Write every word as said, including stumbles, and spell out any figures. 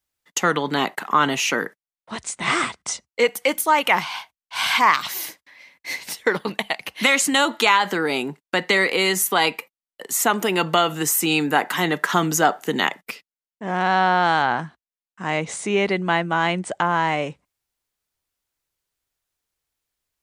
turtleneck on a shirt. What's that? It, it's like a half turtleneck. There's no gathering, but there is like something above the seam that kind of comes up the neck. Ah, I see it in my mind's eye.